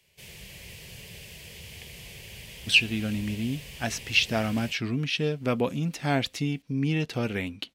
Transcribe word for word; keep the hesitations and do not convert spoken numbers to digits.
موسیقی ایرانی میری از پیش درآمد شروع میشه و با این ترتیب میره تا رنگ.